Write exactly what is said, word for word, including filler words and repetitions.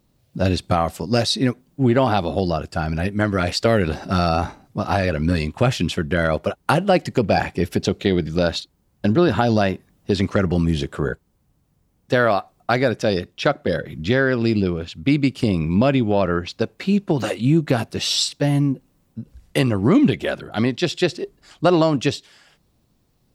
That is powerful. Les, you know, we don't have a whole lot of time. And I remember I started, uh, well, I had a million questions for Daryl, but I'd like to go back, if it's okay with you, Les, and really highlight his incredible music career. Daryl, I got to tell you, Chuck Berry, Jerry Lee Lewis, B B King, Muddy Waters, the people that you got to spend in the room together. I mean, just, just let alone just